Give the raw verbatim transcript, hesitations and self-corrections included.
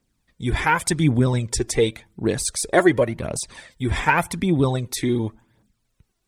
You have to be willing to take risks. Everybody does. You have to be willing to